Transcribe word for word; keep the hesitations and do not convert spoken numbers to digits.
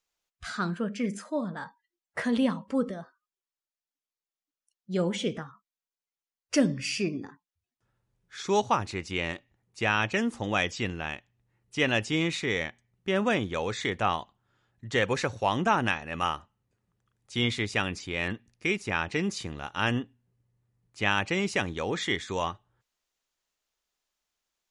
倘若治错了，可了不得。尤氏道：正是呢。说话之间，贾珍从外进来，见了金氏，便问尤氏道：这不是黄大奶奶吗？金氏向前给贾珍请了安。贾珍向尤氏说：